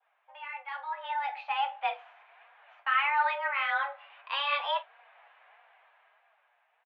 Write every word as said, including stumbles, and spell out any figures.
They are double helix shape that's spiraling around, and each